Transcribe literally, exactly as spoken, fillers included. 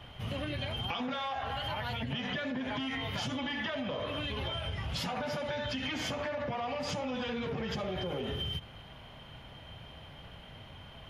আমরা বিজ্ঞান ভিত্তিক শুধু বিজ্ঞান নয়, সাথে সাথে চিকিৎসকের পরামর্শ অনুযায়ী পরিচালিত হই।